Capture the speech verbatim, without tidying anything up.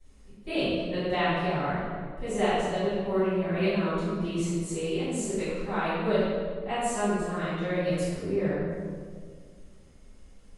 Think the backyard possessed an ordinary amount of decency and civic pride would, at some time during its career,